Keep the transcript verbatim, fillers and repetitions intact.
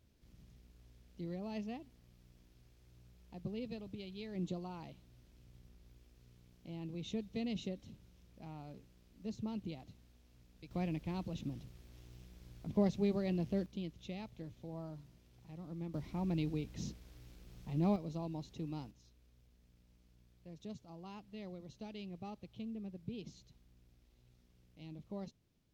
Do you realize that? I believe it'll be a year in July. And we should finish it uh, this month yet. Be quite an accomplishment. Of course, we were in the thirteenth chapter for, I don't remember how many weeks. I know it was almost two months. There's just a lot there. We were studying about the kingdom of the beast. And of course,